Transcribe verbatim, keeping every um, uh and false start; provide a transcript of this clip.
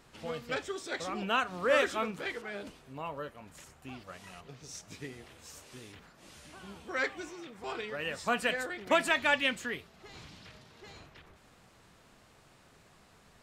Point Metrosexual. I'm not Rick. I'm Mega Man. I'm not Rick. I'm Steve right now. Steve. Steve. Rick, this isn't funny. You're right there. Punch that. Me. Punch that goddamn tree.